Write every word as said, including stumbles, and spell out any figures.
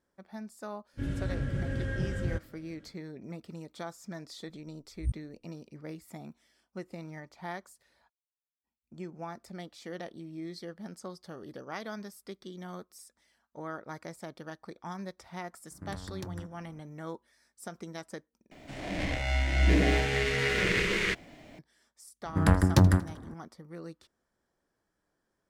a pencil so that it can make it easier for you to make any adjustments should you need to do any erasing within your text. You want to make sure that you use your pencils to either write on the sticky notes or, like I said, directly on the text, especially when you want to note something that's a star, something that you want to really